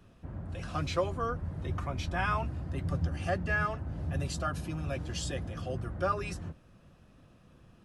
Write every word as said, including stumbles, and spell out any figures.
They hunch over, they crunch down, they put their head down, and they start feeling like they're sick. They hold their bellies.